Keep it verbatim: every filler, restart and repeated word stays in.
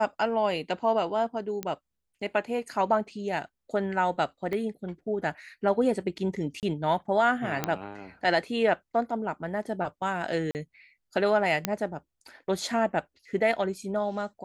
แบบอร่อยแต่พอแบบว่าพอดูแบบในประเทศเขาบางทีอ่ะคนเราแบบพอได้ยินคนพูดอ่ะเราก็อยากจะไปกินถึงถิ่นเนาะเพราะว่าอาอ่หารแบบาแต่ละที่แบบต้นตำรับมันน่าจะแบบว่าเออเขาเรียกว่าอะไรอ่ะน่าจะแบบรสชาติแบบคือได้ออริจินอลมาก